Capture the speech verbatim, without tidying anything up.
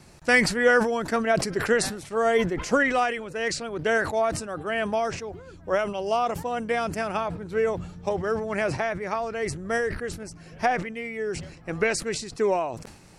Thanks for everyone coming out to the Christmas parade. The tree lighting was excellent with Derek Watson, our Grand Marshal. We're having a lot of fun downtown Hopkinsville. Hope everyone has happy holidays, Merry Christmas, Happy New Year's, and best wishes to all.